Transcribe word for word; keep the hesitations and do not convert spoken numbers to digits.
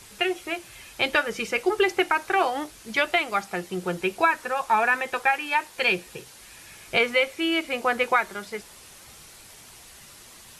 trece. Entonces, si se cumple este patrón, yo tengo hasta el cincuenta y cuatro, ahora me tocaría trece. Es decir, cincuenta y cuatro,